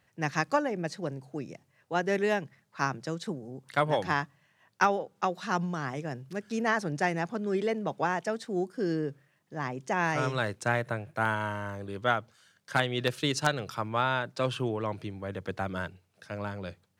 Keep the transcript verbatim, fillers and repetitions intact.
นะคะก็เลยมาชวนคุยว่าด้วยเรื่องความเจ้าชู้นะคะเอาเอาความหมายก่อนเมื่อกี้น่าสนใจนะเพราะนุ้ยเล่นบอกว่าเจ้าชู้คือหลายใจความหลายใจต่างๆหรือแบบใครมี definition ของคำว่าเจ้าชู้ลองพิมพ์ไว้เดี๋ยวไปตามอ่านข้างล่างเลย